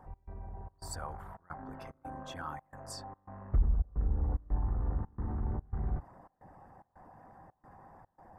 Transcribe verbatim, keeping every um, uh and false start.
self-replicating giants.